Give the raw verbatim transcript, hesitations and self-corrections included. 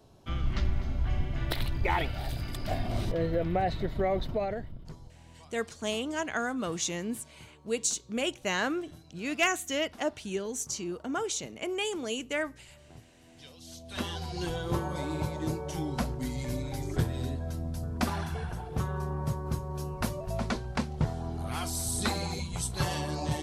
Got him. There's a master frog spotter. They're playing on our emotions, which make them, you guessed it, appeals to emotion. And namely, they're just stand there waiting to be fed. I see you standing.